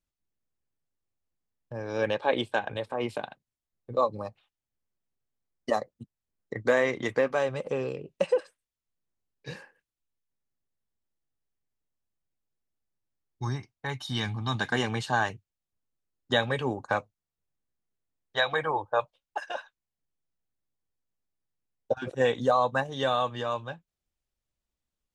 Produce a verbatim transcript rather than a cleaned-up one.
เออในภาคอีสานในภาคอีสานนึกออกไหมอยากอยากได้อยากได้ใบไหมเอ่ยอุ้ยใกล้เคียงคุณต้นแต่ก็ยังไม่ใช่ยังไม่ถูกครับยังไม่ถูกครับโอเคยอมไหมยอมยอมไหม